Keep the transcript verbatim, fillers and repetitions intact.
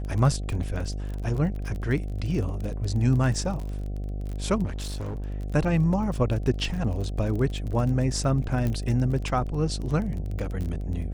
I must confess, I learnt a great deal that was new myself, so much so that I marveled at the channels by which one may sometimes in the metropolis learn government news.